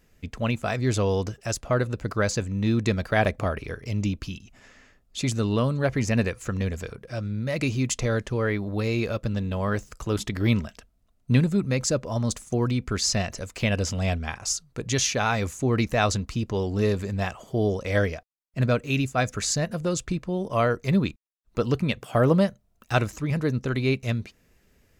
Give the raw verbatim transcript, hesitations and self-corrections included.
twenty-five years old, as part of the Progressive New Democratic Party, or N D P. She's the lone representative from Nunavut, a mega huge territory way up in the north, close to Greenland. Nunavut makes up almost forty percent of Canada's landmass, but just shy of forty thousand people live in that whole area. And about eighty-five percent of those people are Inuit. But looking at Parliament, out of three hundred thirty-eight M Ps,